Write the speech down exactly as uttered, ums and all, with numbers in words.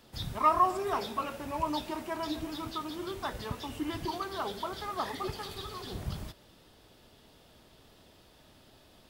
Era Rosia, un palete no, no quiere que ni quiere ser todo el día, quiere todo su leche, un palete, un palete, un palete, un palete.